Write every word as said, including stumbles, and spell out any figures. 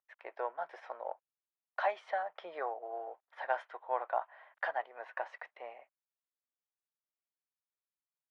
ですけど、まずその会社企業を探すところがかなり難しくて、